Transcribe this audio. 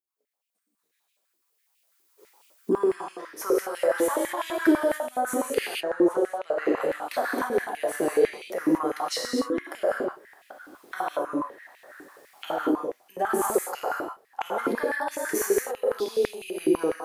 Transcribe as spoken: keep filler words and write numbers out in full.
うん、そうそう、野菜が夏向きなものなので、温めた野菜でもまあどちらでもなく、あの、あの、ナスとか、アメリカナスってすごい大きいの